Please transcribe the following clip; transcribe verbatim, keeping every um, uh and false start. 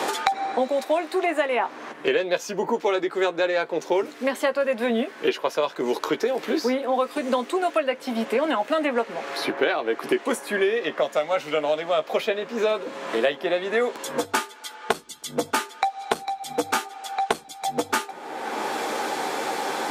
On contrôle tous les aléas. Hélène, merci beaucoup pour la découverte d'Aléa Control. Merci à toi d'être venu. Et je crois savoir que vous recrutez en plus. Oui, on recrute dans tous nos pôles d'activité, on est en plein développement. Super, bah écoutez, postulez et quant à moi, je vous donne rendez-vous à un prochain épisode. Et likez la vidéo.